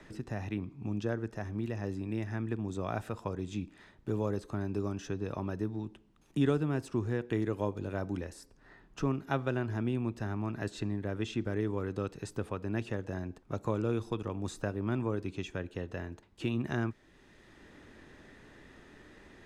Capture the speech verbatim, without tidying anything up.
تحریم منجر به تحمیل هزینه حمل مضاعف خارجی به وارد کنندگان شده آمده بود؟ ایراد مطروحه غیر قابل قبول است، چون اولا همه متهمان از چنین روشی برای واردات استفاده نکردند و کالای خود را مستقیما وارد کشور کردند که این امر